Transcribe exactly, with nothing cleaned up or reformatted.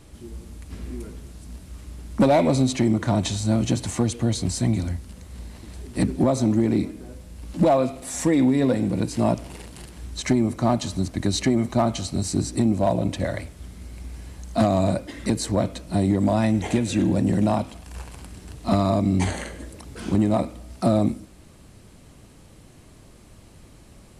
Well, that wasn't stream of consciousness. That was just a first-person singular. It wasn't really, well, it's freewheeling, but it's not stream of consciousness, because stream of consciousness is involuntary. Uh, it's what uh, your mind gives you when you're not, um, when you're not um,